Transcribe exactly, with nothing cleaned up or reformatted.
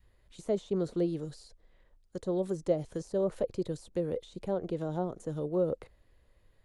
She says she must leave us, that her lover's death has so affected her spirit she can't give her heart to her work.